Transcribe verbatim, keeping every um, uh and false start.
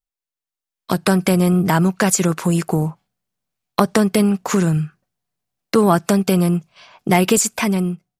어떤 때는 나뭇가지로 보이고 어떤 땐 구름, 또 어떤 때는 날개짓하는